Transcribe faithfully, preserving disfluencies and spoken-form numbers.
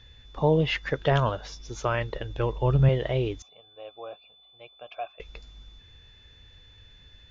Polish cryptanalysts designed and built automated aids in their work in Enigma traffic.